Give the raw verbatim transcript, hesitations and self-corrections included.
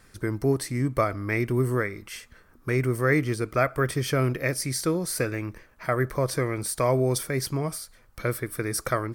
has been brought to you by Made With Rage. Made With Rage is a black British owned Etsy store selling Harry Potter and Star Wars face masks, perfect for this current